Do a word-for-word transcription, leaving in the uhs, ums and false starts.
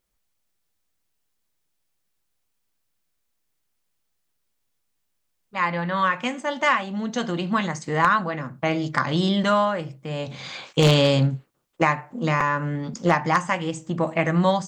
Claro, no, acá en Salta hay mucho turismo en la ciudad, bueno, está el Cabildo, este, eh, la, la, mm, la plaza que es tipo hermosa,